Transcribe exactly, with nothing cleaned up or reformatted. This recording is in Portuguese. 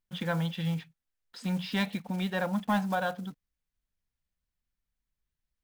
antigamente a gente sentia que comida era muito mais barata do